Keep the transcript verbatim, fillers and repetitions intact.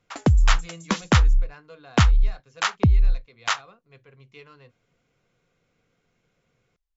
Más bien yo me quedé esperándola a ella, a pesar de que ella era la que viajaba, me permitieron en